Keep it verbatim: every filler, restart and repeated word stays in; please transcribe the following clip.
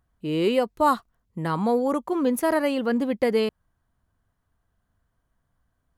ஏயப்பா, நம்ம ஊருக்கும் மின்சார ரயில் வந்து விட்டதே.